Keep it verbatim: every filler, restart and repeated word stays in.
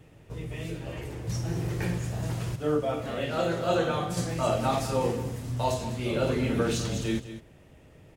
They're about to. Other other not uh, not so Austin Peay. Other universities do.